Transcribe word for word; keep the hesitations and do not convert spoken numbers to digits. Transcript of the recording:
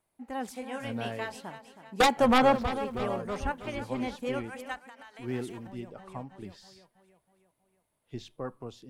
Entra el Señor en mi casa. Ya ha tomado posición. Los ángeles en el cielo no están tan alegres. Will indeed accomplish His purpose